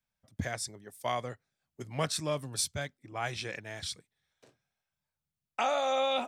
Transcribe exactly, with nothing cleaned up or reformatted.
the passing of your father. With much love and respect, Elijah and Ashley. Uh,